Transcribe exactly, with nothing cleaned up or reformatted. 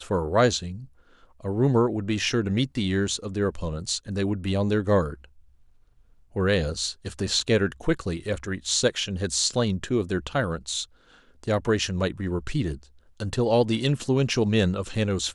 for a rising, a rumor would be sure to meet the ears of their opponents, and they would be on their guard. Whereas, if they scattered quickly after each section had slain two of their tyrants, the operation might be repeated until all the influential men of Hanno's